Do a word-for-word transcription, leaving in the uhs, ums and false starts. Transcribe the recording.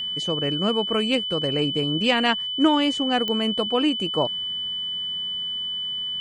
sobre el nuevo proyecto de ley de Indiana no es un argumento político.